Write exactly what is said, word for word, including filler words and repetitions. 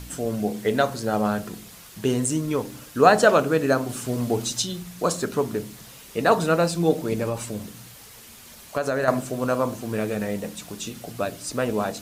fumbo ennaku zino abantu benzi nnyo. Lwaki abantu bendera mu bufumbo? Kiki? What's the problem? Ennaku zino atasinga okwenda bafumbo. Kwaza bera mufumbo nava mufumbo nagana naenda kikuki kubali. Simanyi lwaki.